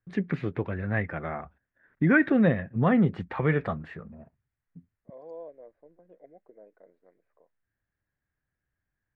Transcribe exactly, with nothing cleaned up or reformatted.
チップスとかじゃないから、意外とね、毎日食べれたんですよね。ああ、な、そんなに重くない感じなんですか？